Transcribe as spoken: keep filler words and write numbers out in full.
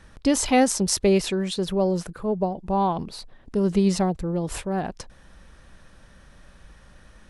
This has some spacers as well as the cobalt bombs, though these aren't the real threat.